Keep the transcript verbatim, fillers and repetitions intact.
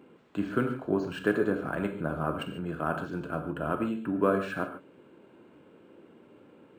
Die fünf großen Städte der Vereinigten Arabischen Emirate sind Abu Dhabi, Dubai, Sharm